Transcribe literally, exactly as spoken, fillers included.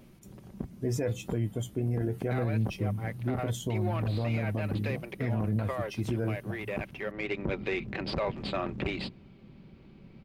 L'esercito aiutò a spegnere le fiamme dell'incendio. Due persone, una donna e un bambino, erano rimasti uccisi dalle flamme.